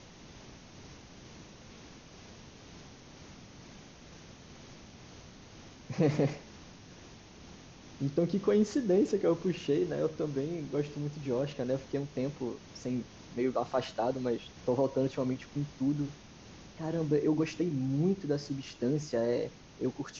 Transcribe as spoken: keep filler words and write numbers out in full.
Então que coincidência que eu puxei, né? Eu também gosto muito de Oscar, né? Eu fiquei um tempo sem, meio afastado, mas tô voltando ultimamente com tudo. Caramba, eu gostei muito da Substância, é, eu curti